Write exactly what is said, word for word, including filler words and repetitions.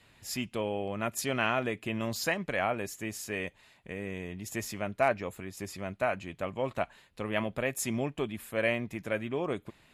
sito nazionale che non sempre ha le stesse, eh, gli stessi vantaggi, offre gli stessi vantaggi. Talvolta troviamo prezzi molto differenti tra di loro e